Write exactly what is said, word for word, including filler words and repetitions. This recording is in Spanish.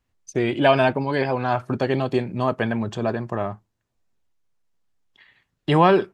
Sí, y la banana como que es una fruta que no tiene, no depende mucho de la temporada. Igual.